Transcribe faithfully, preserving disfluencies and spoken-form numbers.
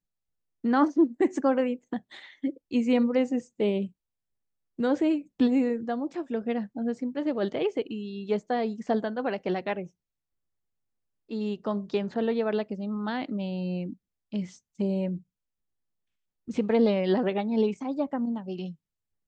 No, es gordita. Y siempre es este, no sé, le da mucha flojera. O sea, siempre se voltea y, se- y ya está ahí saltando para que la cargues. Y con quien suelo llevarla, que es mi mamá, me, este, siempre le la regaña y le dice, ay, ya camina, Billy.